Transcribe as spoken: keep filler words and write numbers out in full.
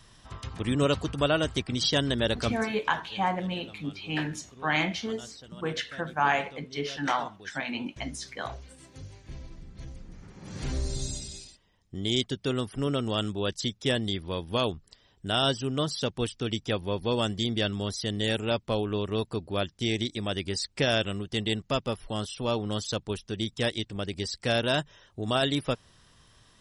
Bruno Rakutbalala, technician na meron kam. Military Academy contains branches which provide additional training and skills. Ni tutulong fnuna nuan buatsikia ni vavau. Nahazonos apostolika vaovao andimby any Monseigneur Paulo Rocco Gualtieri i Madagascar no tendreny Papa François o nosso apostolika eto Madagascar o mali fa